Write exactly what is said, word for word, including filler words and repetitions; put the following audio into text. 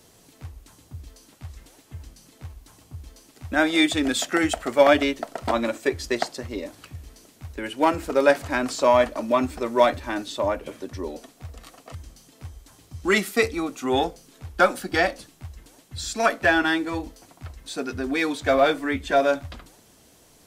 Now, using the screws provided, I'm going to fix this to here. There is one for the left hand side and one for the right hand side of the drawer. Refit your drawer. Don't forget, slight down angle so that the wheels go over each other.